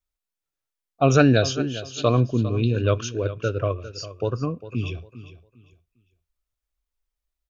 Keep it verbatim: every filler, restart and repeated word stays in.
Els enllaços solen conduir a llocs web de drogues, porno i joc.